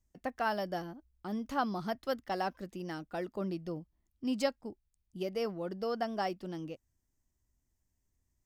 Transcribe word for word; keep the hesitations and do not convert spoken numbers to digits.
ಗತಕಾಲದ ಅಂಥ ಮಹತ್ವದ್ ಕಲಾಕೃತಿನ ಕಳ್ಕೊಂಡಿದ್ದು ನಿಜಕ್ಕೂ ಎದೆ ಒಡ್ದೋದಂಗಾಯ್ತು ನಂಗೆ.